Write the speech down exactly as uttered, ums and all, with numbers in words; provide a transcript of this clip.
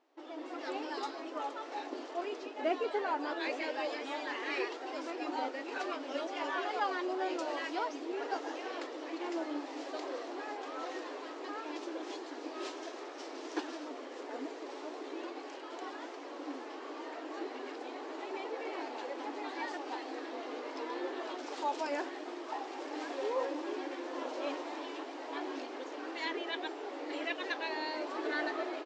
Apa ya? Akhirnya kan naka